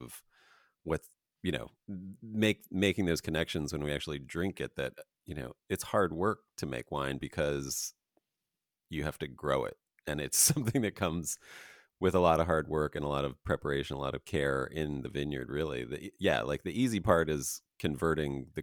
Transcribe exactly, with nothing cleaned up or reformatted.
what, you know, make making those connections when we actually drink it, that, you know, it's hard work to make wine because you have to grow it. And it's something that comes with a lot of hard work and a lot of preparation, a lot of care in the vineyard, really. The, yeah, like the easy part is converting the